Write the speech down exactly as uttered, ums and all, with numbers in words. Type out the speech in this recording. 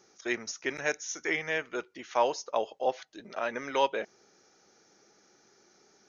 In der Skinhead-Szene wird die Faust auch oft in einem Lorbeer